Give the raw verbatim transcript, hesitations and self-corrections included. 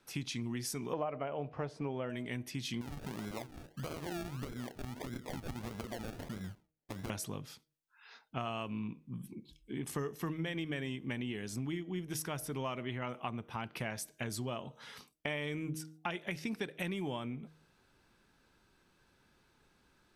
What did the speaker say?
teaching recently, a lot of my own personal learning and teaching. Breslov. Um, for for many, many, many years. And we, we've discussed it a lot over here on, on the podcast as well. And I, I think that anyone